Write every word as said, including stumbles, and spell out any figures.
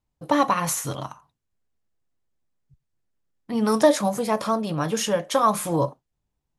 爸爸死了。你能再重复一下汤底吗？就是丈夫。